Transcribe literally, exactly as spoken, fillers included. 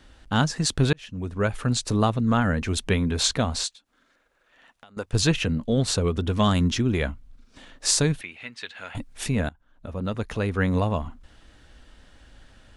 as his position with reference to love and marriage was being discussed, and the position also of the divine Julia, Sophie hinted her fear of another clavering lover.